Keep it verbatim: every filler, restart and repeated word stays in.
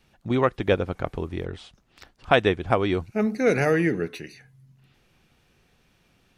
We worked together for a couple of years. Hi, David. How are you? I'm good. How are you, Richie?